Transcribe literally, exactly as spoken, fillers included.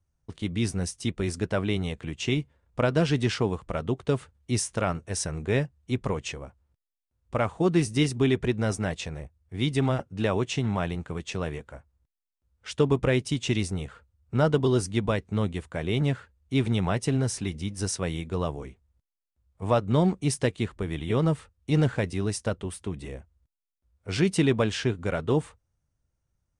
бизнес типа изготовления ключей, продажи дешевых продуктов из стран эс эн гэ и прочего. Проходы здесь были предназначены, видимо, для очень маленького человека. Чтобы пройти через них, надо было сгибать ноги в коленях и внимательно следить за своей головой. В одном из таких павильонов и находилась тату-студия. Жители больших городов